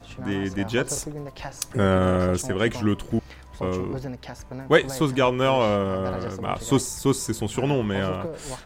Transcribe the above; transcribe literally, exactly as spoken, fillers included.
des, des Jets. Euh, c'est vrai que je le trouve... Euh, ouais, Sauce Gardner, euh, bah, Sauce, Sauce c'est son surnom, mais euh,